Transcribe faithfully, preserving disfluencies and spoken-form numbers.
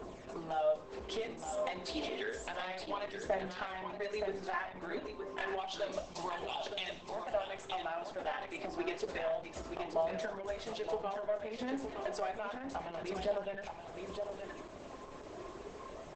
love kids and teenagers, and I wanted to spend time really with that group and watch them grow up. And orthodontics allows for that because we get to build long-term relationships with all of our patients. And so I thought, I'm going to leave gentlemen.